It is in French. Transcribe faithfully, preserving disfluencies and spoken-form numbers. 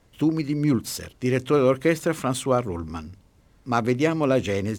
Stumi di Mülzer, direttore d'orchestra François Ruhlmann. Ma vediamo la genesi